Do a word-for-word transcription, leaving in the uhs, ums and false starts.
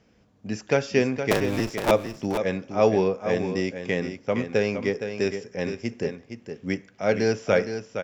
Discussion can last up to an hour and they can sometimes get tense and heated with either side.